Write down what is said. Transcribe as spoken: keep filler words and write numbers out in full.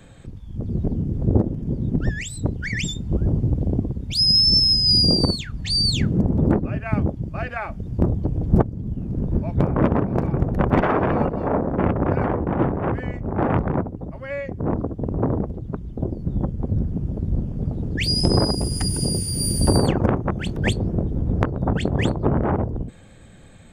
Lay down, lay down. Walk on, walk on. Away, away.